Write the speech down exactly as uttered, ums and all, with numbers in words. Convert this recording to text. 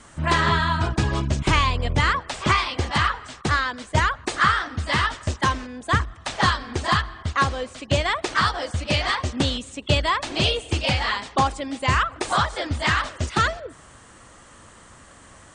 Proud. Hang about. Hang about. Arms out. Arms out. Thumbs up. Thumbs up. Elbows together. Elbows together. Knees together. Knees together. Bottoms out. Bottoms out.